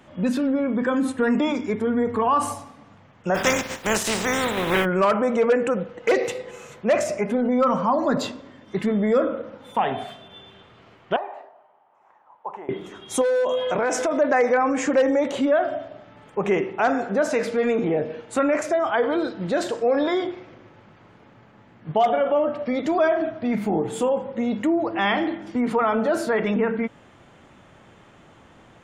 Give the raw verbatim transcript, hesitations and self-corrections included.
this will be becomes twenty, it will be cross, nothing, C P U will not be given to it. Next, it will be your how much? It will be your five, right? Okay, so rest of the diagram should I make here? Okay, I am just explaining here. So next time I will just only bother about P two and P four. So P two and P four, I am just writing here P